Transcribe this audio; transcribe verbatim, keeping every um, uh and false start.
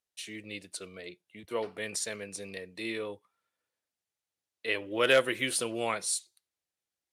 you needed to make. You throw Ben Simmons in that deal, and whatever Houston wants,